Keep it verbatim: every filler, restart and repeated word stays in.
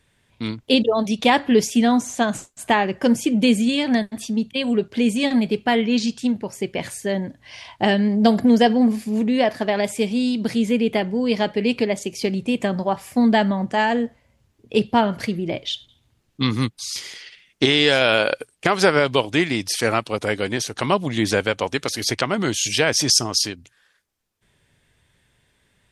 mmh. et le handicap, le silence s'installe, comme si le désir, l'intimité ou le plaisir n'était pas légitime pour ces personnes. Euh, donc nous avons voulu, à travers la série, briser les tabous et rappeler que la sexualité est un droit fondamental et pas un privilège. Mmh. Et euh, quand vous avez abordé les différents protagonistes, comment vous les avez abordés? Parce que c'est quand même un sujet assez sensible.